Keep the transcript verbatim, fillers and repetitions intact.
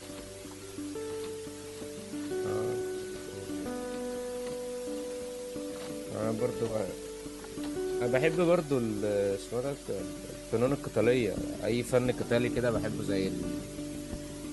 انا برضو انا بحب برضو ال- اسمه ده الفنون القتاليه، اي فن قتالي كده بحبه زي ال-